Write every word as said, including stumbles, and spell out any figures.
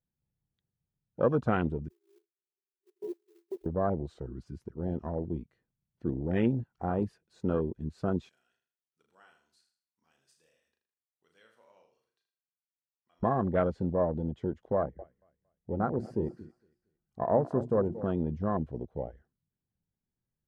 Other times of the revival services that ran all week through rain, ice, snow, and sunshine. The Browns, minus Dad, were there for all of it. My mom got us involved in the church choir. When I was six, I also started playing the drum for the choir.